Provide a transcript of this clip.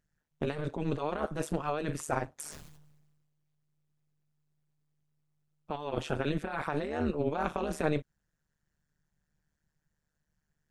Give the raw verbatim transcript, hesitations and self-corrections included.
اللي هي بتكون مدورة، ده اسمه قوالب الساعات. اه شغالين فيها حاليا وبقى خلاص يعني.